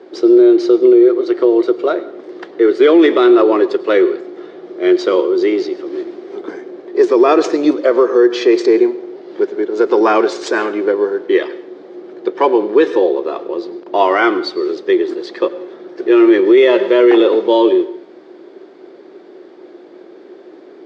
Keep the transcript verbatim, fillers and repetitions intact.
And then suddenly it was a call to play. It was the only band I wanted to play with, and so it was easy for me. Okay. Is the loudest thing you've ever heard Shea Stadium with the Beatles? Is that the loudest sound you've ever heard? Yeah. The problem with all of that was our amps were as big as this cup. You know what I mean? We had very little volume.